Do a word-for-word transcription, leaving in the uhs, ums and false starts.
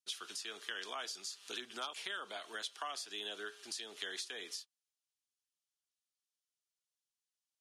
for conceal and carry license, but who do not care about reciprocity in other conceal and carry states.